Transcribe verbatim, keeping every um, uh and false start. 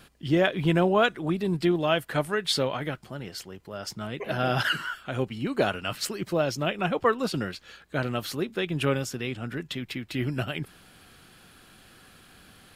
Yeah, you know what? We didn't do live coverage, so I got plenty of sleep last night. Uh, I hope you got enough sleep last night, and I hope our listeners got enough sleep. They can join us at eight hundred, two two two, nine